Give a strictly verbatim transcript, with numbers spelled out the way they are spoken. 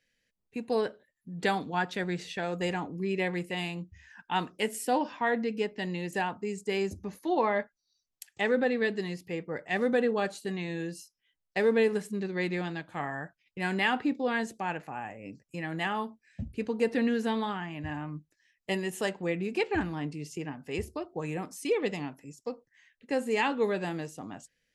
People don't watch every show. They don't read everything. Um, it's so hard to get the news out these days. Before, everybody read the newspaper. Everybody watched the news. Everybody listened to the radio in their car. You know, now people are on Spotify. You know, now people get their news online. Um, and it's like, where do you get it online? Do you see it on Facebook? Well, you don't see everything on Facebook because the algorithm is so messed up.